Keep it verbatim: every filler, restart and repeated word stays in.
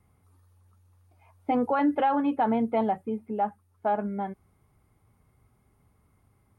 Se encuentra únicamente en las Islas Farmannsey.